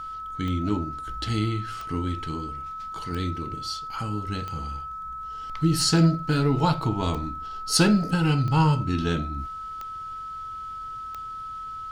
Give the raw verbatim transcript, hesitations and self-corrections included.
qui nunc te fruitur credulus aurea, qui semper vacuam, semper amabilem,